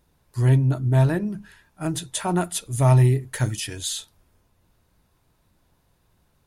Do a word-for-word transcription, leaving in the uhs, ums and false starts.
Bryn Melyn and Tanat Valley coaches.